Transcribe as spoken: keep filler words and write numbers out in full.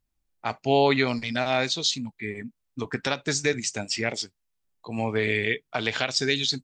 apoyo ni nada de eso, sino que lo que trata es de distanciarse, como de alejarse de ellos.